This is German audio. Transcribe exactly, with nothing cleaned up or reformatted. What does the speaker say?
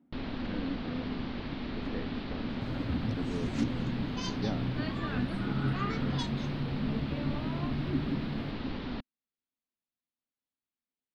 Mhm. Das wäre echt spannend. Also, ja.